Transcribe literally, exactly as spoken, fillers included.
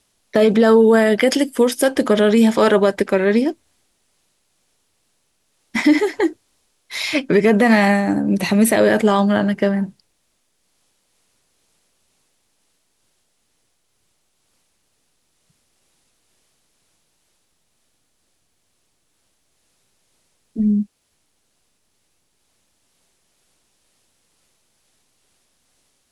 طيب لو جاتلك فرصة تكرريها في أقرب وقت تكرريها؟ بجد أنا متحمسة أوي أطلع عمرة أنا كمان. مم.